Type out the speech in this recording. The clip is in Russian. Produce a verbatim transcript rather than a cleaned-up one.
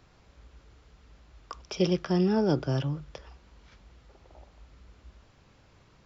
телеканал огород